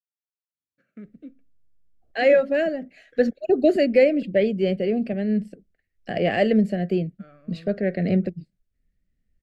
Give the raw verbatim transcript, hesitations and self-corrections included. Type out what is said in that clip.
ايوه فعلا. بس بيقولوا الجزء الجاي مش بعيد، يعني تقريبا كمان س... يعني اقل من سنتين. مش فاكره كان امتى.